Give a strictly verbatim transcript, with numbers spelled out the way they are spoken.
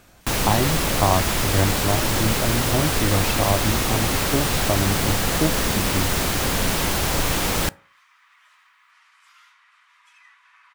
Einparkrempler sind ein häufiger Schaden an Stoßstangen und Kotflügeln.